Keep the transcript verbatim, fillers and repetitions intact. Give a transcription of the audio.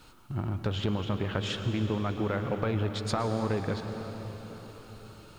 Też gdzie można wjechać windą na górę, obejrzeć całą Rygę.